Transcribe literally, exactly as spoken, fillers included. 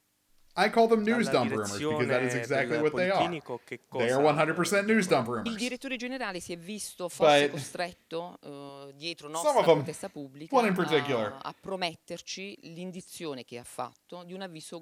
I call them news dump rumors because that is exactly what they are. They are one hundred percent news dump rumors. Il direttore generale si è visto forse costretto uh, dietro nostra protesta pubblica a, a prometterci l'indizione che ha fatto di un avviso